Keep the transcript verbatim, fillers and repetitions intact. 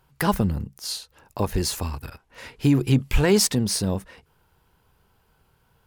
governance of his father. He, he placed himself